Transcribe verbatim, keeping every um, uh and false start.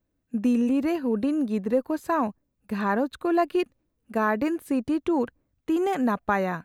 ᱫᱤᱞᱞᱤ ᱨᱮ ᱦᱩᱰᱤᱧ ᱜᱤᱫᱽᱨᱟᱹ ᱠᱚ ᱥᱟᱶ ᱜᱷᱟᱨᱚᱸᱡᱽ ᱠᱚ ᱞᱟᱹᱜᱤᱫ ᱜᱟᱨᱰᱮᱱ ᱥᱤᱴᱤ ᱴᱩᱨ ᱛᱤᱱᱟᱹᱜ ᱱᱟᱯᱟᱭᱟ !